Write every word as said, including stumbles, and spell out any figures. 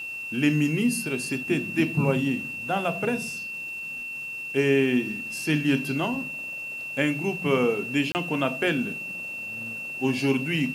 les ministres s'étaient déployés dans la presse et ces lieutenants, un groupe de gens qu'on appelle aujourd'hui